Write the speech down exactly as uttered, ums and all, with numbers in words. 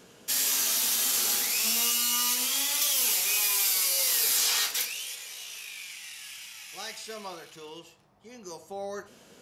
Like some other tools, you can go forward